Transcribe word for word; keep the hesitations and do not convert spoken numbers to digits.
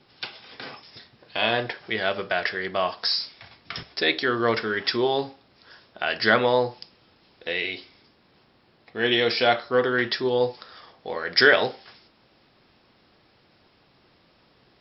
And we have a battery box. Take your rotary tool, a Dremel, a Radio Shack rotary tool, or a drill,